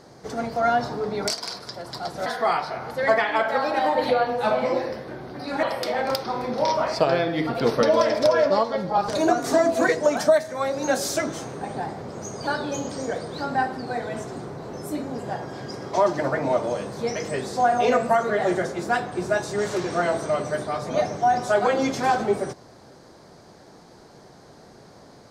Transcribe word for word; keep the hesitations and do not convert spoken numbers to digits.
twenty-four hours, you would be arrested for trespass. Is there okay, a political that you have, you have to tell me why. So, and you can feel free to leave. Why am I inappropriately dressed? I'm in a suit. Okay. Can't be any clearer. Come back and we're arrested. Simple as that. I'm going to ring my lawyers yep. because inappropriately dressed, is that is that seriously the grounds that I'm trespassing? Yep. So when you charge me for